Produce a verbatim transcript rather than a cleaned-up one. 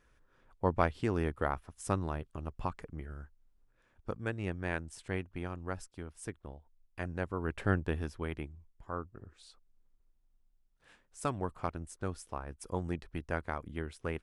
or by heliograph of sunlight on a pocket mirror. But many a man strayed beyond rescue of signal and never returned to his waiting partners. Some were caught in snowslides only to be dug out years later.